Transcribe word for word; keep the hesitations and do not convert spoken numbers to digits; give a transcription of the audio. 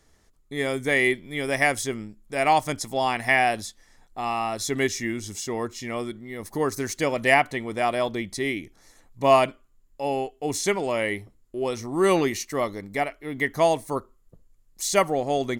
you know, they you know they have some that offensive line has uh, some issues of sorts. You know, that, you know, of course they're still adapting without L D T, but o- Osemele was really struggling. Got get called for several holding